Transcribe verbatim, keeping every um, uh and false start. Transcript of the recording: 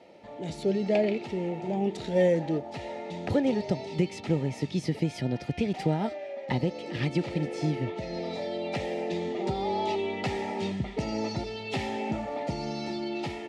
La solidarité, l'entraide. Prenez le temps d'explorer ce qui se fait sur notre territoire avec Radio Primitive.